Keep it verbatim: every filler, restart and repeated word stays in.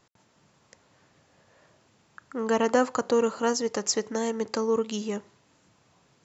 города в которых развита цветная металлургия